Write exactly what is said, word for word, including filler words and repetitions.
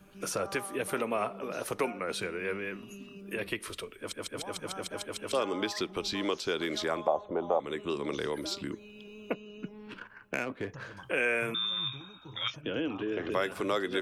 Altså, det, jeg føler mig for dum, når jeg ser det. Jeg, jeg, jeg kan ikke forstå det. Jeg, jeg, jeg, jeg, jeg, jeg, jeg, jeg. Så har man mistet et par timer til, at ens hjerne bare smelter, og man ikke ved, hvad man laver med sit liv. Ja, okay. Uh, ja, jamen, det, jeg kan bare ikke få nok af det